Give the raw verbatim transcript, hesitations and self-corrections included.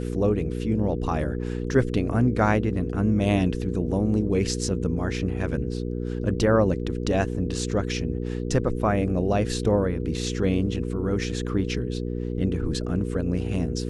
floating funeral pyre, drifting unguided and unmanned through the lonely wastes of the Martian heavens, a derelict of death and destruction, typifying the life story of these strange and ferocious creatures into whose unfriendly hands